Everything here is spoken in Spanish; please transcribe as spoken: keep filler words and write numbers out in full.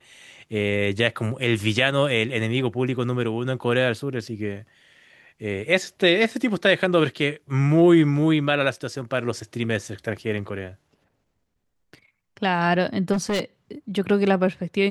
Eh, ya es como el villano, el enemigo público número uno en Corea del Sur, así que eh, este, este tipo está dejando ver que muy, muy mala la situación para los streamers extranjeros en Corea. Claro, entonces yo creo que la perspectiva